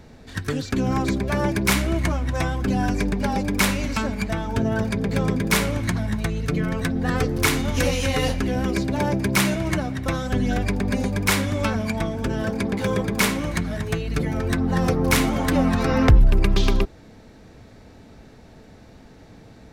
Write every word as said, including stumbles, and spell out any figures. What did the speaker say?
Cause girls like to run around guys like me. So now when I come through, I need a girl like you. Yeah, yeah. Girls like you, love fun and yeah, me too. I want when I come through, I need a girl like you. Yeah, yeah.